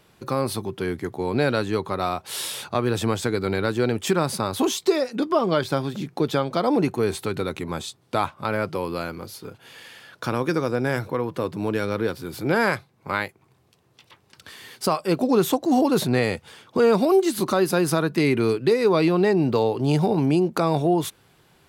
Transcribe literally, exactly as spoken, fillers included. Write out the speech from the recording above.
観測という曲をねラジオから浴び出しましたけどね、ラジオネームチュラさん、そしてルパンがした藤子ちゃんからもリクエストいただきました。ありがとうございます。カラオケとかでねこれを歌うと盛り上がるやつですね。はい。さあ、えここで速報ですね。え本日開催されているれいわよねんど日本民間放送